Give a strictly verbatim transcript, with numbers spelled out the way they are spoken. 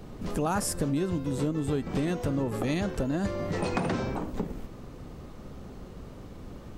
clássica mesmo, dos anos oitenta, noventa, né?